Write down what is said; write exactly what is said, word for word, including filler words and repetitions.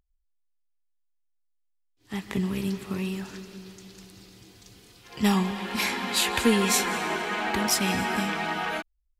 I've been waiting for you. No, please, don't say anything.